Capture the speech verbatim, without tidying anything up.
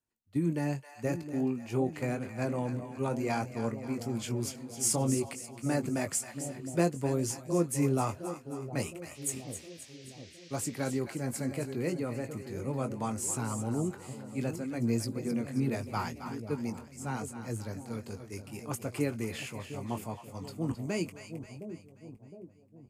Dűne, Deadpool, Joker, Venom, Gladiator, Beetlejuice, Sonic, Mad Max, Bad Boys, Godzilla, melyik tetszik? Klasszik Rádió kilencvenkettő egy, a vetítő rovatban számolunk, illetve megnézzük, hogy önök mire vágynak. Több mint százezren töltötték ki azt a kérdéssort a mafak pont hu-n, hogy melyik